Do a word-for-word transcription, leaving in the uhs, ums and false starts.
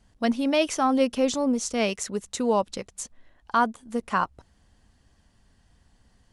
When he makes only occasional mistakes with two objects, add the cap.